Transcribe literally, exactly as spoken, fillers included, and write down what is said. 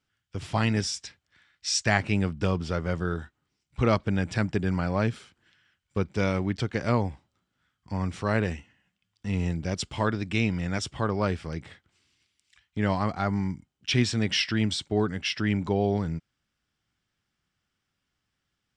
the finest stacking of dubs I've ever put up and attempted in my life. But uh, we took a L on Friday, and that's part of the game, man. That's part of life. Like, you know, I'm, I'm chasing extreme sport and extreme goal, and